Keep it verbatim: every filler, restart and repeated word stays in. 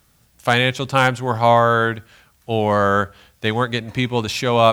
financial times were hard, or they weren't getting people to show up